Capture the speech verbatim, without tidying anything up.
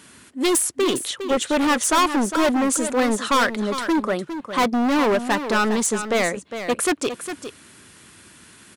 This speech, which would have softened good Missus Lynde's heart in a twinkling, had no effect on Missus Barry, except it...